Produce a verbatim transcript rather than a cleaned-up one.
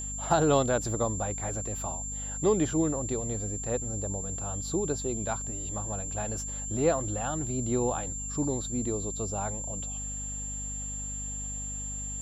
Hallo und herzlich willkommen bei Kaiser T V. Nun, die Schulen und die Universitäten sind ja momentan zu, deswegen dachte ich, ich mache mal ein kleines Lehr- und Lernvideo, ein Schulungsvideo sozusagen, und